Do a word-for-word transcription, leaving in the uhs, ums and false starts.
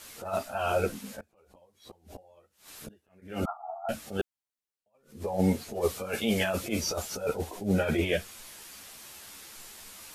är ett företag som har liknande grunder som vi har. De står för inga tillsatser och onödighet.